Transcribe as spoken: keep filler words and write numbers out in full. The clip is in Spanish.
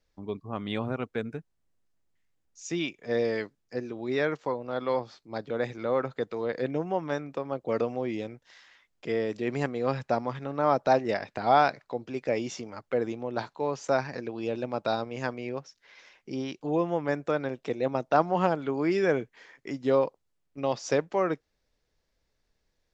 ¿O con tus amigos de repente? Sí, eh, el Wither fue uno de los mayores logros que tuve. En un momento me acuerdo muy bien que yo y mis amigos estábamos en una batalla, estaba complicadísima, perdimos las cosas, el Wither le mataba a mis amigos y hubo un momento en el que le matamos al Wither y yo no sé por